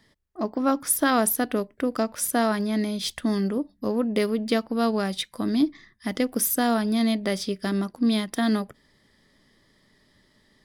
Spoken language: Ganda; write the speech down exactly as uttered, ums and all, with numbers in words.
Okuva ku ssaawa ssatu okutuuka ku ssaawa nnya n'ekitundu obudde bujja kuba bwa kikomi ate ku ssaawa nnya n'eddakiika amakumi ataano